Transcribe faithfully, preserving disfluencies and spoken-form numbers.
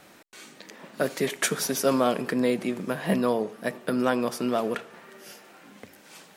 Ydy'r trowsus yma yn gwneud i Mhenol ymddangos yn fawr?